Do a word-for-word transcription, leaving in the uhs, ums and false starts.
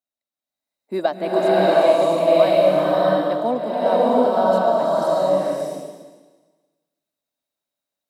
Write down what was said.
Hyvä teko sen tekee ja kolkuttaa muuta taas opettamaan.